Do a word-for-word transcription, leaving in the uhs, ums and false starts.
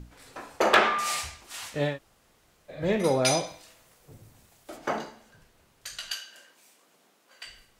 and mandrel out.